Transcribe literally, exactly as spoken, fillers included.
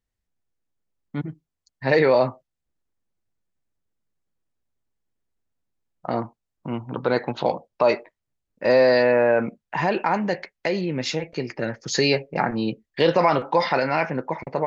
مم. ايوه اه. اه. مم. ربنا يكون في عونك. طيب، آم، هل عندك اي مشاكل تنفسيه يعني غير طبعا الكحه، لان انا عارف ان الكحه